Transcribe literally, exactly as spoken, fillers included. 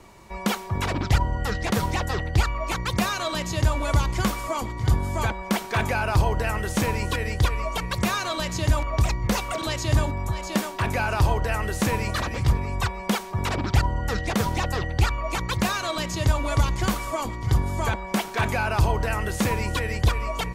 Gotta let you know where I come from. from. I gotta hold down the city. city. Gotta let you know. Let you know. Let you know. I gotta hold down the city. Gotta let you know where I come from. from. I gotta hold down the city. city.